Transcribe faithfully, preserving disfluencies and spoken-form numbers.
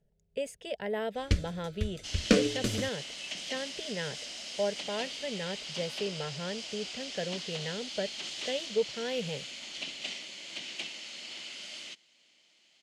इसके अलावा महावीर, ऋषभनाथ, शांतिनाथ और पार्श्वनाथ जैसे महान तीर्थंकरों के नाम पर कई गुफाएँ हैं।